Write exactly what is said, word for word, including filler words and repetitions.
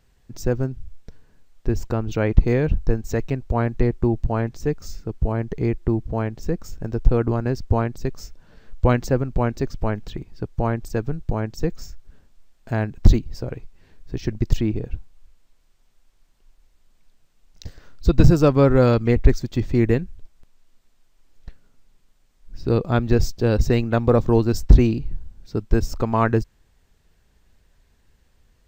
seven, this comes right here. Then second zero point eight two, zero point six, so zero point eight two, zero point six, and the third one is zero point six, zero point seven, zero point six, zero point three. So zero point seven, zero point six, and three, sorry. So it should be three here. So this is our uh, matrix which we feed in. So I'm just uh, saying number of rows is three. So this command is